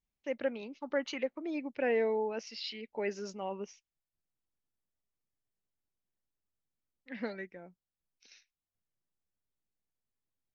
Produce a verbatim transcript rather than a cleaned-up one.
Sei pra mim, compartilha comigo pra eu assistir coisas novas. Legal.